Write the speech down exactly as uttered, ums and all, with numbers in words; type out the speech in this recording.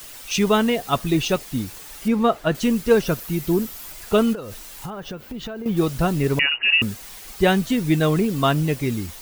शिवाने आपली शक्ती किंवा अचिंत्य शक्तीतून स्कंद हा शक्तिशाली योद्धा निर्माण करून त्यांची विनवणी मान्य केली.